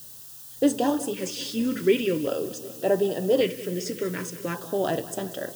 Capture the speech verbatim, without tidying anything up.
This galaxy has huge radio lobes that are being emitted from the supermassive black hole at its center.